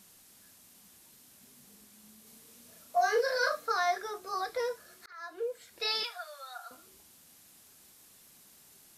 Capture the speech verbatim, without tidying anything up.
Unsere Vollgebote haben Stehhöhe.